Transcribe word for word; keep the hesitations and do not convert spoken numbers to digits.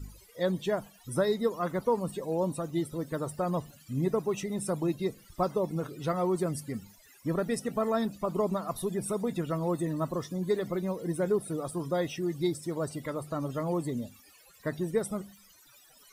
Энча заявил о готовности ООН содействовать Казахстану в недопущении событий, подобных Жаңаөзенским. Европейский парламент, подробно обсудив события в Жаңаөзене, на прошлой неделе принял резолюцию, осуждающую действия власти Казахстана в Жаңаөзене. Как известно,